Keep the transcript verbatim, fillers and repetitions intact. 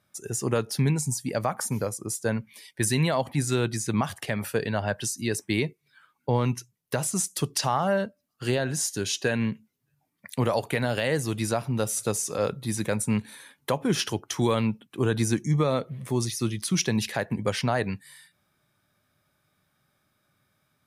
ist oder zumindest wie erwachsen das ist. Denn wir sehen ja auch diese, diese Machtkämpfe innerhalb des I S B und das ist total realistisch, denn oder auch generell so die Sachen, dass, dass äh, diese ganzen Doppelstrukturen oder diese über, wo sich so die Zuständigkeiten überschneiden.